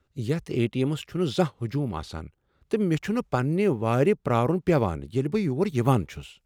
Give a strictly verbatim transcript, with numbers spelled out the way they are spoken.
یتھ A T Ms چھنہٕ زانٛہہ ہجوم آسان تہٕ مےٚ چھنہٕ پننہ وارِ پرٛارن پیوان ییٚلہ بہٕ یور یوان چھس۔